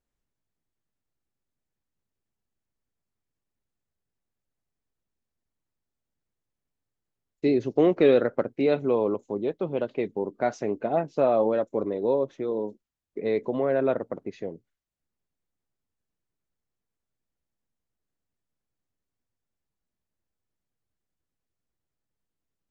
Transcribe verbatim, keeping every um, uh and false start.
Sí, supongo que repartías lo- los folletos, ¿era que por casa en casa o era por negocio? Eh, ¿cómo era la repartición?